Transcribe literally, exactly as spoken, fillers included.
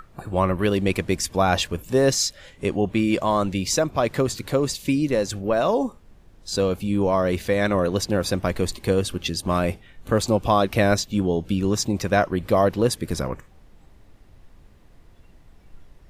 We want to really make a big splash with this. It will be on the Senpai Coast to Coast feed as well. So if you are a fan or a listener of Senpai Coast to Coast, which is my personal podcast, you will be listening to that regardless, because I would